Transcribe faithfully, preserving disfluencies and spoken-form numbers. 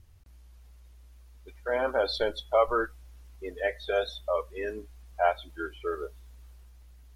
The tram has since covered in excess of in passenger service.